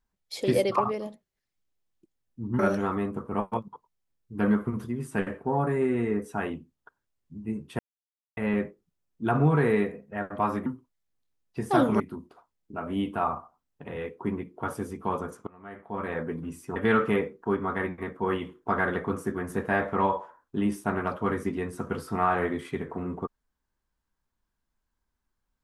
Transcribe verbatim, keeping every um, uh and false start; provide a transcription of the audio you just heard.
Ci Sceglierei sta. proprio la... Un bel Vai. ragionamento, però dal mio punto di vista il cuore, sai, di- cioè, è- l'amore è a base di... ci sta Allora, come tutto, la vita, eh, quindi qualsiasi cosa, secondo me il cuore è bellissimo. È vero che poi magari ne puoi pagare le conseguenze te, però lì sta nella tua resilienza personale riuscire comunque